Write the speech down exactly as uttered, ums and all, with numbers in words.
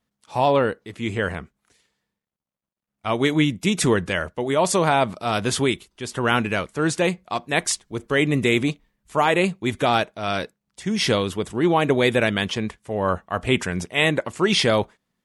Holler if you hear him. Uh, we, we detoured there, but we also have uh, this week, just to round it out, Thursday, up next with Braden and Davey. Friday, we've got uh, two shows with Rewind Away that I mentioned for our patrons, and a free show